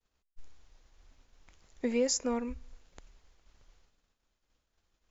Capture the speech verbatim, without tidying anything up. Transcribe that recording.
вес норм